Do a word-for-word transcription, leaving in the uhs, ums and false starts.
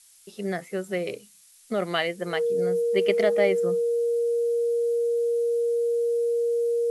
Gimnasios de normales de máquinas, ¿de qué trata eso?